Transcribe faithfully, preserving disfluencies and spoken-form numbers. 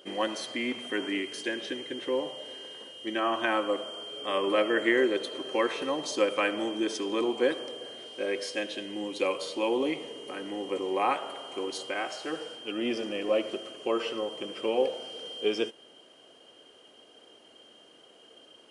One speed for the extension control. We now have a, a lever here that's proportional, so if I move this a little bit, that extension moves out slowly. If I move it a lot, it goes faster. The reason they like the proportional control is if